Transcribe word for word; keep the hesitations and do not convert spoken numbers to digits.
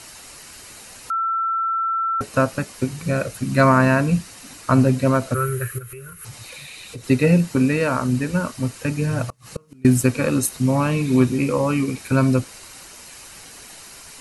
بتاعتك في الج- في الجامعة يعني. عندك جامعة كمان اللي احنا فيها. اتجاه الكلية عندنا متجهة أكتر للذكاء الاصطناعي وال إيه آي والكلام ده.